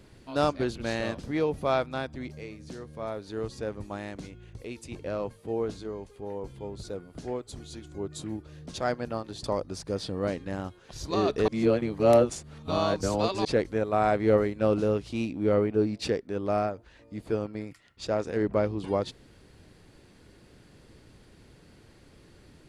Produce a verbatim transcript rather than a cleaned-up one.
Numbers, man. three oh five, nine three eight, oh five oh seven, Miami. A T L four oh four, four seven four, two six four two. Chime in on this talk discussion right now. Slug. If, if you any vlogs, uh, don't want to check their live, you already know Lil Heat. We already know you checked their live. You feel me? Shout out to everybody who's watching.